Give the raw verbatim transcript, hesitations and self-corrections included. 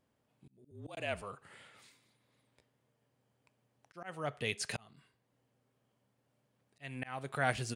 whatever. Driver updates come. And now the crashes have